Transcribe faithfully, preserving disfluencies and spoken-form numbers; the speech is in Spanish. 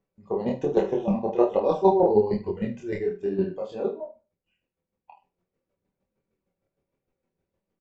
¿Inconveniente de hacer a encontrar trabajo o inconveniente de que te pase algo?